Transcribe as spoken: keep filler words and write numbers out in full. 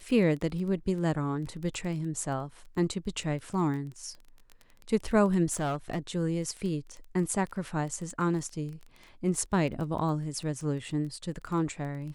feared that he would be led on to betray himself and to betray Florence, to throw himself at Julia's feet and sacrifice his honesty in spite of all his resolutions to the contrary.